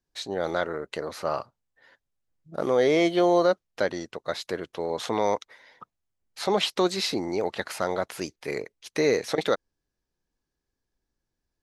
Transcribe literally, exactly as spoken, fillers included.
しにはなるけどさ、あの、営業だったりとかしてると、その、その人自身にお客さんがついてきて、その人が